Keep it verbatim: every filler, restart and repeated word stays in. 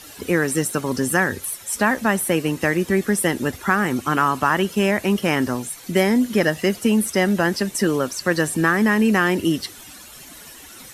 Irresistible desserts. Start by saving thirty-three percent with Prime on all body care and candles. Then get a fifteen stem bunch of tulips for just nine ninety-nine each.